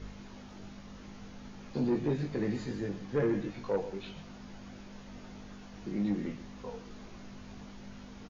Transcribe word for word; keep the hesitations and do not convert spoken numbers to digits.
So basically this is a very difficult question. Really, really difficult.